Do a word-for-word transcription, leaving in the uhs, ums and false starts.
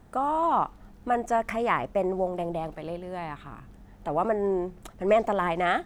ก็มันจะขยายเป็นวงแดงๆไปเรื่อยๆอะค่ะแต่ว่ามันมันไม่อันตรายนะ